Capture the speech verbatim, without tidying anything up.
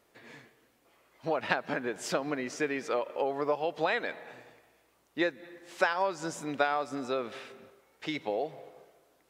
what happened at so many cities over the whole planet. You had thousands and thousands of people